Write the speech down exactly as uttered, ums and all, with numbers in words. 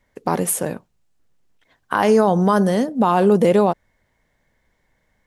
말했어요. 아이와 엄마는 마을로 내려왔